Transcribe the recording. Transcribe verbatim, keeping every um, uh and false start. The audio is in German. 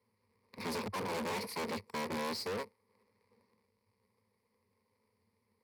Diese kann man gleichzeitig Prognose